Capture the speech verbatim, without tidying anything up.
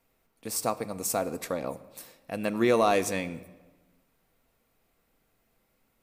just stopping on the side of the trail, and then realizing